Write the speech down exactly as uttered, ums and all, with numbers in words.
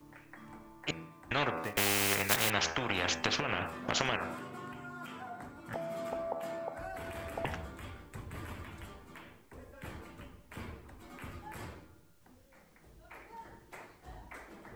Norte, en, en Asturias, ¿te suena? Más o menos.